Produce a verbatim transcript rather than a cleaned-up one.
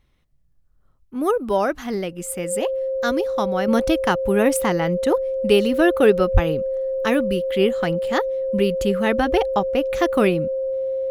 মোৰ বৰ ভাল লাগিছে যে আমি সময়মতে কাপোৰৰ চালানটো ডেলিভাৰ কৰিব পাৰিম আৰু বিক্ৰীৰ সংখ্যা বৃদ্ধি হোৱাৰ বাবে অপেক্ষা কৰিম।